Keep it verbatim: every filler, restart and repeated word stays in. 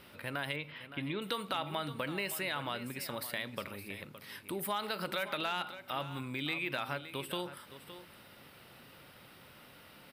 कहना है कि न्यूनतम तापमान बढ़ने से आम आदमी की समस्याएं बढ़ रही है। तूफान का खतरा टला, अब मिलेगी राहत। दोस्तों